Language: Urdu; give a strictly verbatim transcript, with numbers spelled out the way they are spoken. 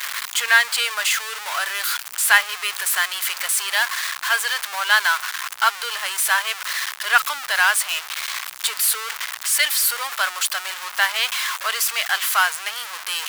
چنانچہ مشہور مؤرخ صاحب تصانیف کثیرہ حضرت مولانا عبدالحی صاحب رقم تراز ہیں۔ چت سور صرف سروں پر مشتمل ہوتا ہے اور اس میں الفاظ نہیں ہوتے،